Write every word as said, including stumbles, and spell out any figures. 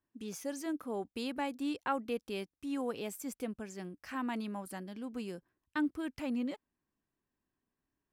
बिसोर जोंखौ बेबायदि आउटडेटेड पि अ एस सिस्टेमफोरजों खामानि मावजानो लुबैयो आं फोथायनोनो